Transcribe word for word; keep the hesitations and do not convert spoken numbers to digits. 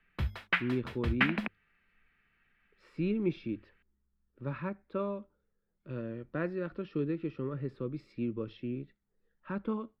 میخورید سیر میشید و حتی بعضی وقتا شده که شما حسابی سیر باشید، حتی